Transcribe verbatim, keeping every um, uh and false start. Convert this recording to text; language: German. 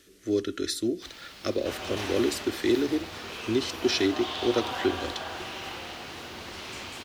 wurde durchsucht, aber auf Cornwallis Befehle hin nicht beschädigt oder geplündert.